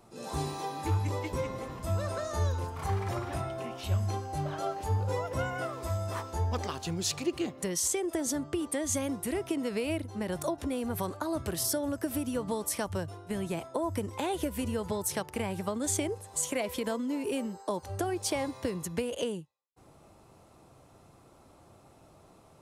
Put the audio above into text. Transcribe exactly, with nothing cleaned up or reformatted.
Wat laat je me schrikken? De Sint en zijn Pieten zijn druk in de weer met het opnemen van alle persoonlijke videoboodschappen. Wil jij ook een eigen videoboodschap krijgen van de Sint? Schrijf je dan nu in op toychamp punt be.